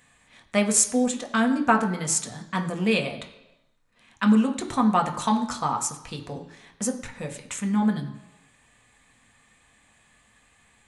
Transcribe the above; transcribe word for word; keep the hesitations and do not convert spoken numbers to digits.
They were sported only by the minister and the laird, and were looked upon by the common class of people as a perfect phenomenon.